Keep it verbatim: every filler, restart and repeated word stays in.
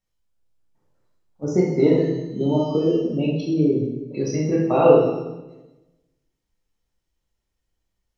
Com certeza. E uma coisa também que, que eu sempre falo,